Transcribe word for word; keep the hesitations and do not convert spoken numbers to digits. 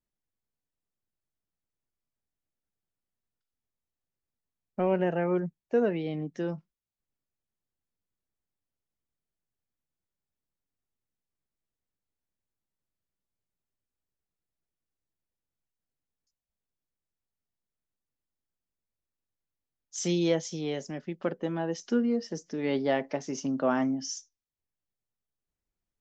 Hola Raúl, ¿todo bien? ¿Y tú? Sí, así es, me fui por tema de estudios, estuve allá casi cinco años.